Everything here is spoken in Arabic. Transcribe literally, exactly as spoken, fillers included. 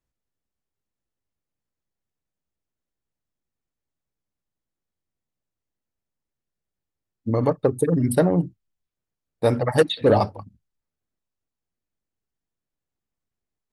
ببطل كورة من ثانوي. ده انت ما لحقتش تلعب بقى.